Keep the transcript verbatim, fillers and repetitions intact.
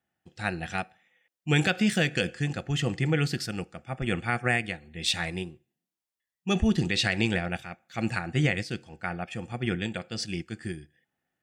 ทุกท่านนะครับเหมือนกับที่เคยเกิดขึ้นกับผู้ชมที่ไม่รู้สึกสนุกกับภาพยนตร์ภาคแรกอย่าง The Shining เมื่อพูดถึง The Shining แล้วนะครับคำถามที่ใหญ่ที่สุดของการรับชมภาพยนตร์เรื่อง ด็อกเตอร์ Sleep ก็คือ